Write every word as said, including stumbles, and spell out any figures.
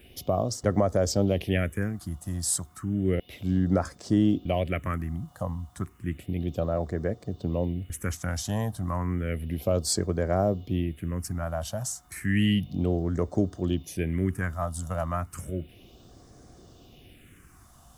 se passe. L'augmentation de la clientèle qui était surtout euh, plus marquée lors de la pandémie, comme toutes les cliniques vétérinaires au Québec. Tout le monde s'est acheté un chien, tout le monde a voulu faire du sirop d'érable, puis tout le monde s'est mis à la chasse. Puis nos locaux pour les petits animaux étaient rendus vraiment trop